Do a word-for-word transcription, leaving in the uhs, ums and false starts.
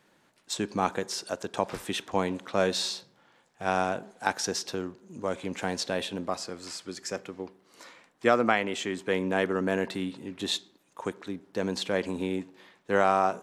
supermarkets at the top of Fish Point, close, uh, access to Woking train station and bus services was acceptable. The other main issues being neighbour amenity, just quickly demonstrating here, there are